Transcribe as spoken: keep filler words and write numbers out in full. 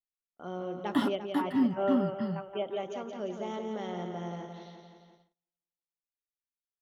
Ờ, đặc biệt là ờ, đặc biệt là trong thời gian mà mà